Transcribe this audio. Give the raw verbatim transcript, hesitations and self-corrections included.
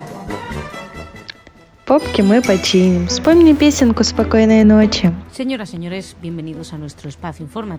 Попки мы починим. Спой мне песенку «Спокойной ночи». Señoras, señores, bienvenidos a nuestro espacio informativo.